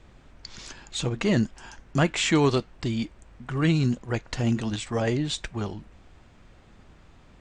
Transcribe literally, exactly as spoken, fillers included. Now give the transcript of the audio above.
So again, make sure that the green rectangle is raised. We'll